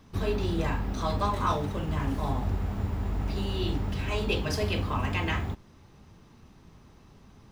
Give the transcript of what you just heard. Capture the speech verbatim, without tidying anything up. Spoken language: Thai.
ค่อยดีอ่ะเขาต้องเอาคนงานออกพี่ให้เด็กมาช่วยเก็บของแล้วกันนะ